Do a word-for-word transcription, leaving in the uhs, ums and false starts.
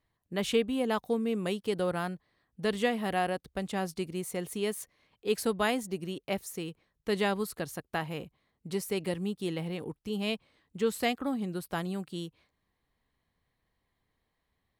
نشیبی علاقوں میں مئی کے دوران درجہ حرارت پنچاس ڈگری سیلسیئس ایک سو بایس ڈگری ایف سے تجاوز کر سکتا ہے جس سے گرمی کی لہریں اٹھتی ہیں جو سینکڑوں ہندوستانیوں کی